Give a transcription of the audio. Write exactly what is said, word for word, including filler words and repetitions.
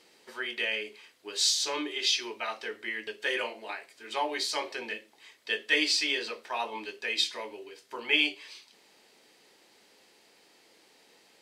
every day with some issue about their beard that they don't like. There's always something that, that they see as a problem that they struggle with. For me,